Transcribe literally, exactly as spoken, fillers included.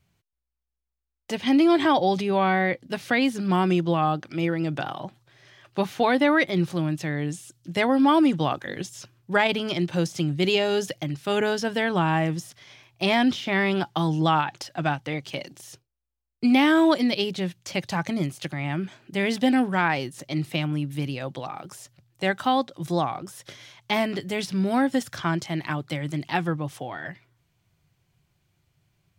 Depending on how old you are, the phrase mommy blog may ring a bell. Before there were influencers, there were mommy bloggers, writing and posting videos and photos of their lives and sharing a lot about their kids. Now, in the age of TikTok and Instagram, there has been a rise in family video blogs. They're called vlogs, and there's more of this content out there than ever before.